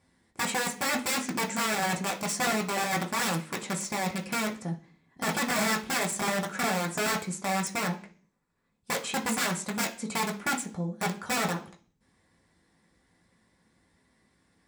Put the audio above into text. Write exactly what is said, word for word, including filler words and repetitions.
For she was both recently drawn out of that dishonourable mode of life which had stared her character, and given her a place among the criminals in Ottosdale's rank. Yet she possessed a rectitude of principle and of conduct